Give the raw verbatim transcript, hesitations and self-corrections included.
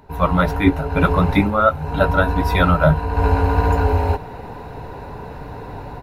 de forma escrita, pero continúa la transmisión oral.